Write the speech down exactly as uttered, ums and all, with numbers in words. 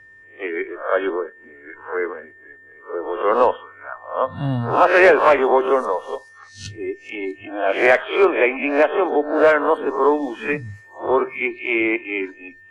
eh, fallo eh, fue, fue bochornoso, digamos, ¿no? Mm. Pero más allá del fallo bochornoso, eh, eh, la reacción, la indignación popular no se produce porque eh, eh,